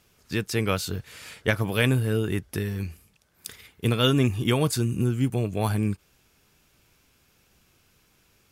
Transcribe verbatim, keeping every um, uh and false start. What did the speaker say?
jeg tænker også, uh, Jakob Renne havde et, uh, en redning i overtiden nede i Viborg, hvor han